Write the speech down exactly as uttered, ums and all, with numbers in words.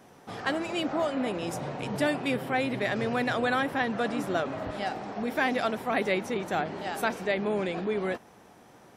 And I think the important thing is, don't be afraid of it. I mean, when when I found Buddy's lump, yeah. we found it on a Friday tea time. Yeah. Saturday morning, we were at